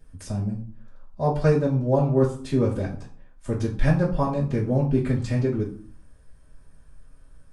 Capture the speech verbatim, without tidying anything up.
Simon, I'll play them one worth two of that, for depend upon it they won't be contented with